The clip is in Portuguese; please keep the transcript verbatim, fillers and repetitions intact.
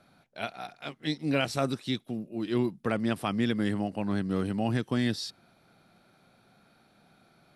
É, é, é engraçado que eu, para minha família, meu irmão, quando meu irmão reconheceu